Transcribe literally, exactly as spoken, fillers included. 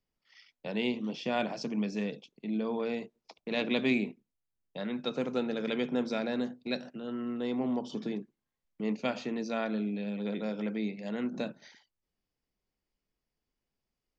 يعني ايه مشيها على حسب المزاج اللي هو ايه، الاغلبيه. يعني انت ترضى ان الاغلبيه تنام زعلانه؟ لا، احنا نايمين مبسوطين. ما ينفعش نزعل ال- الاغلبيه. يعني انت